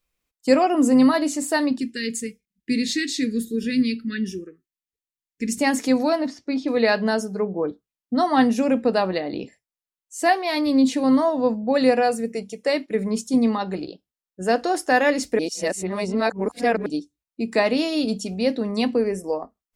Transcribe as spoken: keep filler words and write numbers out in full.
Террором занимались и сами китайцы, перешедшие в услужение к маньчжурам. Крестьянские войны вспыхивали одна за другой, но маньчжуры подавляли их. Сами они ничего нового в более развитый Китай привнести не могли, зато старались привести и Корее, и Тибету не повезло.